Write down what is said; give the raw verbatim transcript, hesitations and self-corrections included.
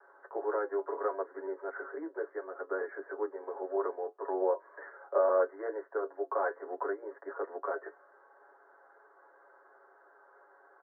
Кого радіо, програма «Звільніть наших рідних». Я нагадаю, що сьогодні ми говоримо про е, діяльність адвокатів, українських адвокатів.